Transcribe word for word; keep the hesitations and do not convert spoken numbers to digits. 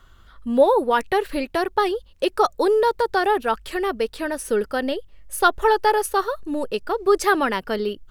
ମୋ water filter ପାଇଁ ଏକ ଉନ୍ନତତର ରକ୍ଷଣାବେକ୍ଷଣ ଶୁଳ୍କ ନେଇ ସଫଳତାର ସହ ମୁଁ ଏକ ବୁଝାମଣା କଲି।